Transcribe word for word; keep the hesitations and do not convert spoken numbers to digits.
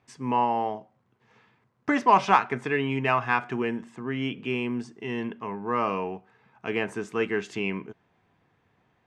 small, pretty small shot considering you now have to win three games in a row against this Lakers team.